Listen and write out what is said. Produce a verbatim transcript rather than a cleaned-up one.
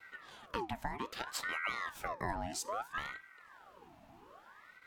and diverted considerably from earliest movement.